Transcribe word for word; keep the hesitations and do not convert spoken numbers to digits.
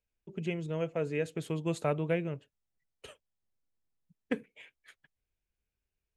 o que o James Gunn vai fazer as pessoas gostar do Gargantua.